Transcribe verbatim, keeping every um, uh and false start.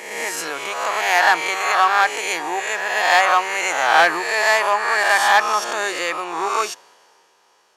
তখন অ্যাডাম কেনিকে রং মারতে গিয়ে রুকে গায়ে রং মেরে দেয় আর রুকের গায়ে রং করে তার শার্ট নষ্ট হয়ে যায় এবং রুক ওই